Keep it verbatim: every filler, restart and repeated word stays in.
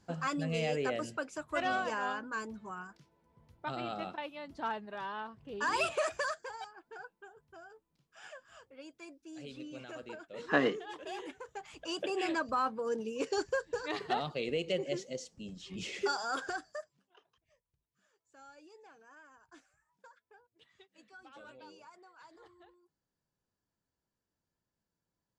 anime. Tapos pag sa Korea, pero, manhwa. Paki-define yung genre. Okay. Ay! Rated P G. Ahimik mo na ako dito. eighteen and above only. Okay, rated S S P G. Oo. So, yun na nga. Ikaw, Jory, anong, anong